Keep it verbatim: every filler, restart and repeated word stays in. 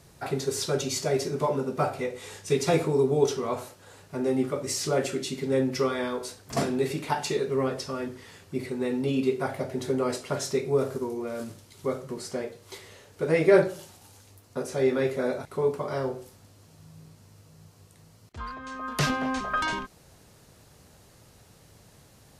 back into a sludgy state at the bottom of the bucket. So you take all the water off, and then you've got this sludge which you can then dry out, and if you catch it at the right time, you can then knead it back up into a nice plastic workable um, workable state. But there you go. That's how you make a, a coil pot owl.